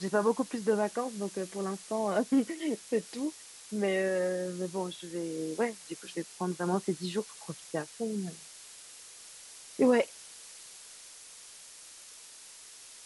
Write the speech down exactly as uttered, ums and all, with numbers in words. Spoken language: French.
J'ai pas beaucoup plus de vacances, donc heu, pour l'instant, heu, c'est tout. Mais heu, mais bon, je vais ouais, du coup, je vais prendre vraiment ces dix jours pour profiter à fond, heu et ouais.